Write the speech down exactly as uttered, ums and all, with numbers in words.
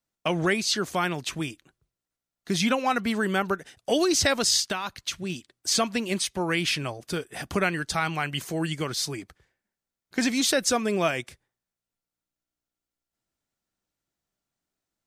erase your final tweet because you don't want to be remembered. Always have a stock tweet, something inspirational to put on your timeline before you go to sleep. Because if you said something like,